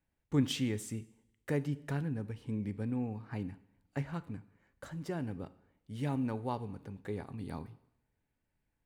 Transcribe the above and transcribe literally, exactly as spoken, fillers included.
ꯄꯨꯟꯁꯤ ꯑꯁꯤ ꯀꯔꯤ ꯀꯥꯟꯅꯅꯕ ꯍꯤꯡꯂꯤꯕꯅꯣ ꯍꯥꯏꯅ ꯑꯩꯍꯥꯛꯅ ꯈꯟꯖꯥꯟꯅꯕ ꯌꯥꯝꯅ ꯋꯥꯕ ꯃꯇꯝ ꯀꯌꯥ ꯑꯃ ꯌꯥꯎꯏ ꯫